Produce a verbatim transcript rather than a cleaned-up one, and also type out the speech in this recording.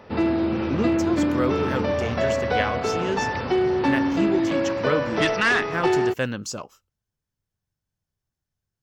Luke tells Grogu how dangerous the galaxy is, and that he will teach Grogu how to defend himself.